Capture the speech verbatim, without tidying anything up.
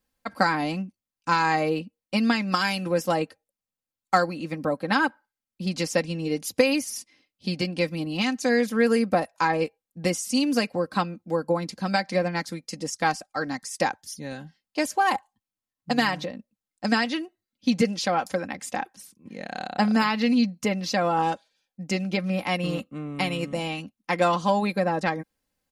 up crying. I, in my mind, was like, are we even broken up? He just said he needed space. He didn't give me any answers really, but I, this seems like we're come, we're going to come back together next week to discuss our next steps. Yeah. Guess what? Imagine, yeah. imagine he didn't show up for the next steps. Yeah. Imagine he didn't show up, didn't give me any, Mm-mm. anything. I go a whole week without talking.